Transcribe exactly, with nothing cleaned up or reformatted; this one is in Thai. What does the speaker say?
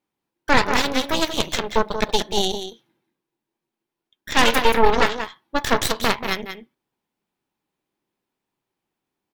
ก่อนหน้านี้ก็ยังเห็นทำตัวปกติดีใครจะรู้ล่ะว่าเขาคิดแบบนั้น